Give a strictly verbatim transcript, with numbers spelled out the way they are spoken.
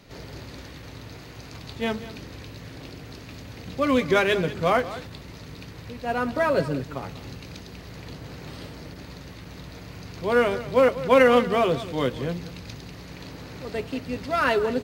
Jim, what do we got in the cart? We got umbrellas in the cart. What are, what are, what are umbrellas for, Jim? Well, they keep you dry when it's